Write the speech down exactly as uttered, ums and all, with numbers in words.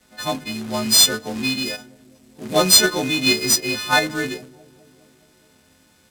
company One Circle Media. One Circle Media is a hybrid